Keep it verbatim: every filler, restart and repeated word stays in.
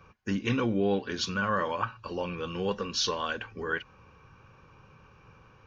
The inner wall is narrower along the northern side where it